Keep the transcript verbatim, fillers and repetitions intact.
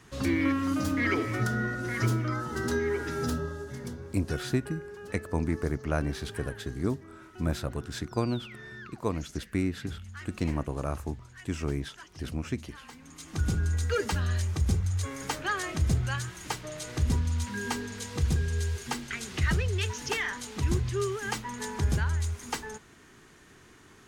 Intercity, εκπομπή περιπλάνησης και ταξιδιού μέσα από τις εικόνες, εικόνες της ποίησης, του κινηματογράφου, της ζωής, της μουσικής.